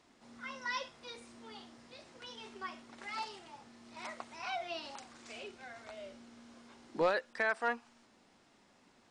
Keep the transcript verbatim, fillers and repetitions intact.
I like this swing. This swing is my favorite. Favorite. Favorite. What, Catherine?